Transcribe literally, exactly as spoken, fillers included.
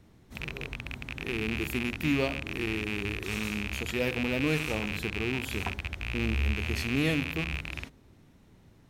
En definitiva, eh, en sociedades como la nuestra, donde se produce un envejecimiento